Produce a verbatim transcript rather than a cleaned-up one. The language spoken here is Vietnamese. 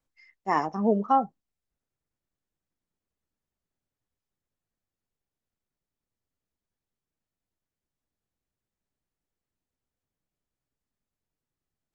Cả thằng Hùng không?